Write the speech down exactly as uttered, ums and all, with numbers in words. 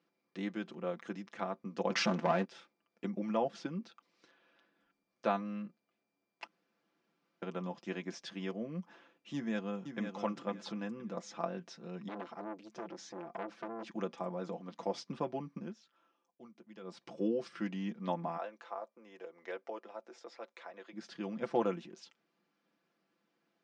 Debit- oder Kreditkarten deutschlandweit im Umlauf sind. Dann wäre dann noch die Registrierung. Hier wäre Hier im Kontra zu nennen, dass halt äh, je nach Anbieter das sehr aufwendig oder teilweise auch mit Kosten verbunden ist. Und wieder das Pro für die normalen Karten, die jeder im Geldbeutel hat, ist, dass halt keine Registrierung erforderlich ist.